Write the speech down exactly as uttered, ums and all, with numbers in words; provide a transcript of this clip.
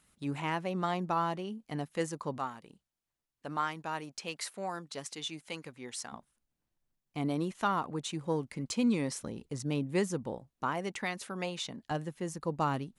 You have a mind-body and a physical body. The mind-body takes form just as you think of yourself. And any thought which you hold continuously is made visible by the transformation of the physical body